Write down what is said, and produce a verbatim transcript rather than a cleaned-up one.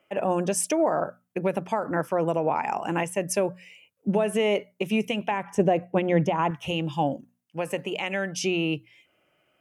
had owned a store with a partner for a little while. And I said, so was it, if you think back to like when your dad came home, was it the energy